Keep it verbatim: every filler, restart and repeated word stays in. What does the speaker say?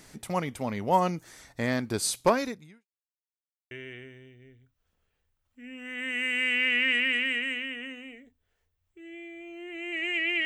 twenty twenty-one, and despite it usually